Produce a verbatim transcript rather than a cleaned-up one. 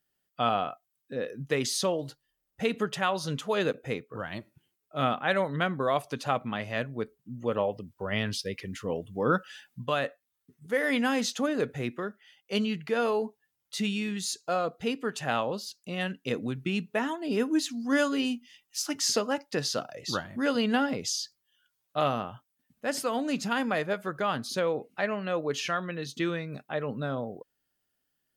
Uh, they sold paper towels and toilet paper. Right. Uh, I don't remember off the top of my head with what all the brands they controlled were, but very nice toilet paper. And you'd go to use uh, paper towels and it would be Bounty. It was really, it's like Selecta size. Right. Really nice. Uh, that's the only time I've ever gone. So I don't know what Charmin is doing. I don't know.